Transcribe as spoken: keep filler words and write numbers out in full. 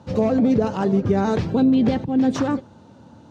Call me the alley cat when me dep on the track.